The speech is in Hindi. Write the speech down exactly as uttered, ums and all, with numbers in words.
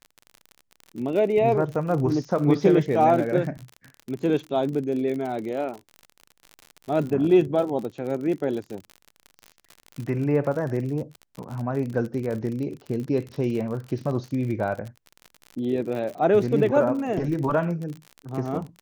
मगर इस यार बार सब ना गुस्सा मिच- गुस्से मिचेल में खेलने लग स्टार्क रहे हैं। मिचेल स्टार्क भी दिल्ली में आ गया। हाँ, दिल्ली इस हाँ, बार बहुत अच्छा कर रही है पहले से। दिल्ली है, पता है दिल्ली, हमारी गलती क्या है, दिल्ली खेलती अच्छा ही है, बस किस्मत उसकी भी बेकार है। ये तो है। अरे उसको दिल्ली देखा बुरा तुमने? दिल्ली बुरा नहीं खेल। हाँ हाँ। किसको?